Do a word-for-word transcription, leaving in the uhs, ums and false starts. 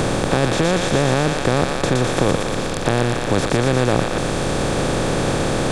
I judged they had got to the foot, and was giving it up.